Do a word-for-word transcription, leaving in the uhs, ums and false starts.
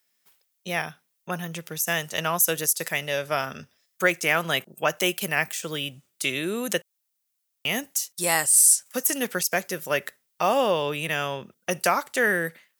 Yeah, one hundred percent. And also just to kind of um, break down like what they can actually do that they can't. Yes. Puts into perspective like, oh, you know, a doctor